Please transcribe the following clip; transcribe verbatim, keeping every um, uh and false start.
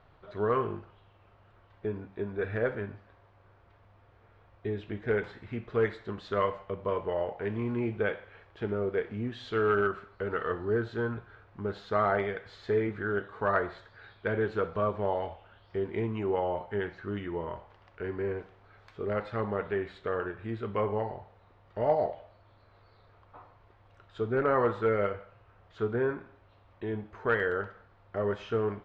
throne in in the heaven is because he placed himself above all. And you need that to know that you serve an arisen Messiah, Savior Christ that is above all and in you all and through you all. Amen. So that's how my day started. He's above all. All. So then I was, uh, so then in prayer, I was shown